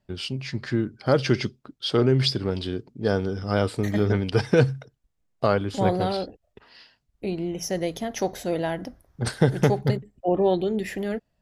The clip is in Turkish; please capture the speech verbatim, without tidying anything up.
diyorsun. Çünkü her çocuk söylemiştir bence yani hayatının bir döneminde ailesine karşı. Vallahi lisedeyken çok söylerdim. Ve çok da doğru olduğunu düşünüyorum.